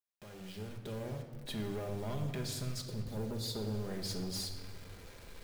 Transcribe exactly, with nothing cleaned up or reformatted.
by Junto to run long-distance competitive solo races.